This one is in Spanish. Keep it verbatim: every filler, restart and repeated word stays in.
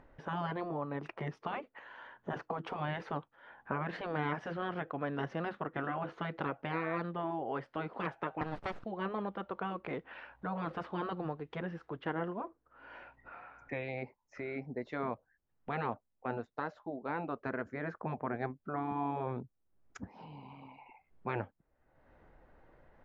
estado de ánimo en el que estoy, escucho eso. A ver si me haces unas recomendaciones porque luego estoy trapeando o estoy ju- hasta cuando estás jugando, ¿no te ha tocado que luego cuando estás jugando como que quieres escuchar algo? Sí, sí, de hecho, bueno, cuando estás jugando, ¿te refieres como por ejemplo, bueno,